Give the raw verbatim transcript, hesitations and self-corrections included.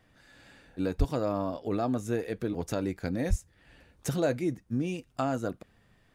לתוך העולם הזה אפל רוצה להיכנס. צריך להגיד, מאז